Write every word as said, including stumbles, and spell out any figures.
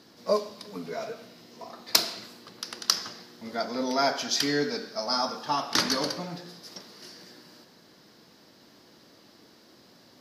Oh, we've got it locked. We've got little latches here that allow the top to be opened.